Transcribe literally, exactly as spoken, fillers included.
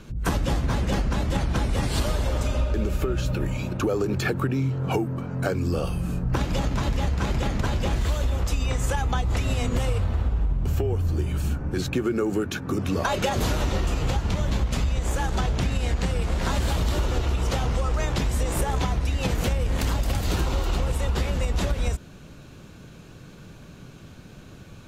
In the first three dwell integrity, hope, and love. The fourth leaf is given over to good luck. I got loyalty, got loyalty inside my D N A. I got loyalty, got war and peace inside my D N A. I got power, poison, pain, and joy.